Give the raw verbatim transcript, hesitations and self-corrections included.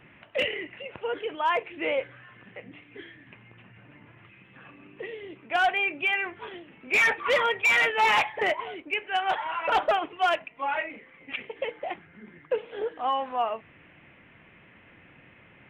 She fucking likes it. Go dude, get him, get him, Phil, get his ass, get the oh fuck. Oh my.